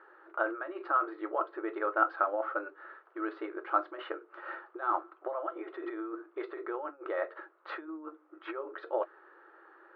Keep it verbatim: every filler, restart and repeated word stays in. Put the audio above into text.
And many times as you watch the video, that's how often you receive the transmission. Now, what I want you to do is to go and get two jugs of